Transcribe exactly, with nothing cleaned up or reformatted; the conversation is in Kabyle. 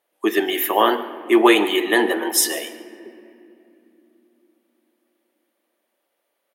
Udem yeffɣen i wayen yellan d amensay.